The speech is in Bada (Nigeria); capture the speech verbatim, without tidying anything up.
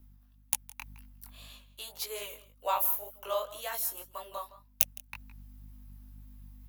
Ije wafu klɔ iya si gbɔgbɔ.